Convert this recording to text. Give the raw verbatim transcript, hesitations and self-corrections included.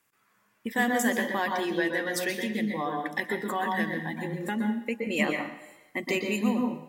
If I was at a party where there was drinking involved, I could call him and he would come pick me up and take me home.